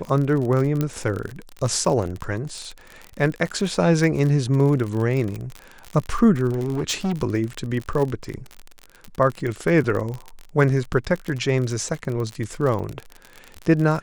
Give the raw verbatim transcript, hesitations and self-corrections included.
under William the Third, a sullen prince, and exercising in his mood of reigning a prudery which he believed to be probity. Barkilphedro, when his protector James the Second was dethroned, did not